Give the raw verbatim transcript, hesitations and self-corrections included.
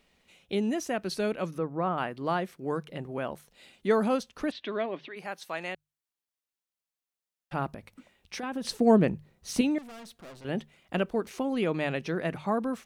In this episode of The Ride, Life, Work, and Wealth, your host, Chris Turow of Three Hats Financial. Topic, Travis Foreman, Senior Vice President and a Portfolio Manager at Harbor